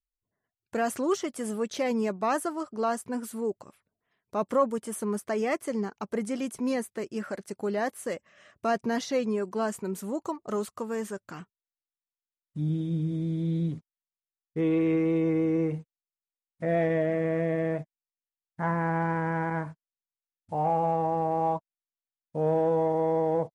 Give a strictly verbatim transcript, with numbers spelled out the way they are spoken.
Прослушайте звучание базовых гласных звуков. Попробуйте самостоятельно определить место их артикуляции по отношению к гласным звукам русского языка. И, э, э, а, о, о,